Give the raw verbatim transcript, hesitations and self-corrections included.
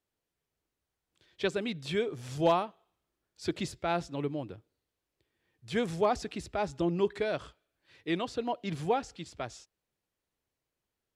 Chers amis, Dieu voit ce qui se passe dans le monde. Dieu voit ce qui se passe dans nos cœurs. Et non seulement il voit ce qui se passe,